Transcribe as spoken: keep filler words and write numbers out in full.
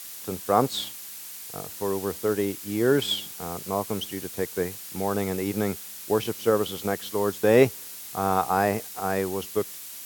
in France uh, for over thirty years. Uh, Malcolm's due to take the morning and evening worship services next Lord's Day. Uh, I, I was booked